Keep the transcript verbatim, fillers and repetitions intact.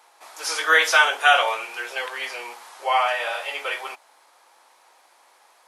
This is a great sounding pedal, and there's no reason why uh, anybody wouldn't